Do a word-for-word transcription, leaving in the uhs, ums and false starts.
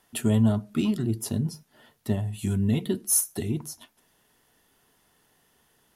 Trainer-B-Lizenz der United States